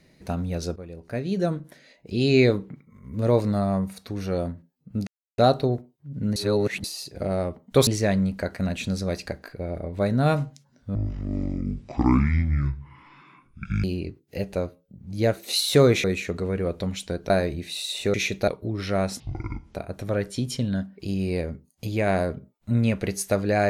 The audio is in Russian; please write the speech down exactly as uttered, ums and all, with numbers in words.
Там я заболел ковидом, и ровно в ту же дату началось то, что нельзя никак иначе называть, как война в Украине. И это я все еще, еще говорю о том, что это и все считаю ужасно, это отвратительно, и я не представляю,